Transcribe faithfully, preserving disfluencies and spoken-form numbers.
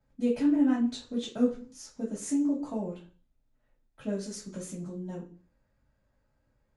The accompaniment, which opens with a single chord, closes with a single note.